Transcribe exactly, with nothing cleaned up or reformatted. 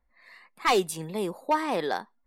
他已经累坏了，